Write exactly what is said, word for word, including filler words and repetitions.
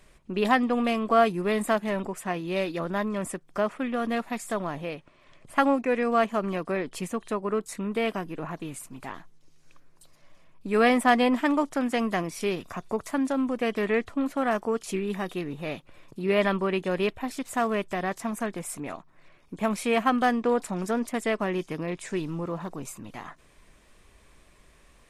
미 한동맹과 유엔사 회원국 사이의 연합연습과 훈련을 활성화해 상호교류와 협력을 지속적으로 증대해 가기로 합의했습니다. 유엔사는 한국전쟁 당시 각국 참전부대들을 통솔하고 지휘하기 위해 유엔 안보리 결의 팔십사 호에 따라 창설됐으며 평시 한반도 정전체제 관리 등을 주 임무로 하고 있습니다.